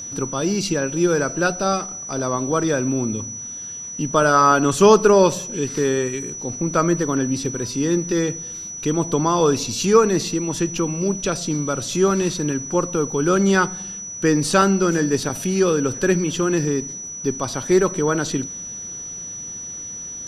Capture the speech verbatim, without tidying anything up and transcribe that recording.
Nuestro país y al Río de la Plata a la vanguardia del mundo. Y para nosotros, este, conjuntamente con el vicepresidente, que hemos tomado decisiones y hemos hecho muchas inversiones en el puerto de Colonia, pensando en el desafío de los tres millones de, de pasajeros que van a circular.